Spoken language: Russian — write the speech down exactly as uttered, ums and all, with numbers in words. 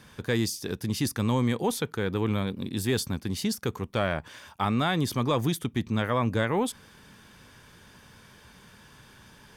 Такая есть теннисистка Наоми Осака, довольно известная теннисистка, крутая. Она не смогла выступить на Ролан-Гаррос.